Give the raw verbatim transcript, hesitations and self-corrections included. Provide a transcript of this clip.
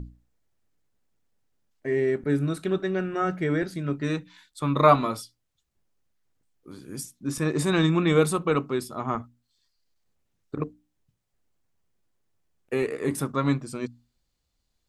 Eh, pues no es que no tengan nada que ver, sino que son ramas. Es, es- es en el mismo universo, pero pues, ajá. Creo- eh, exactamente, son.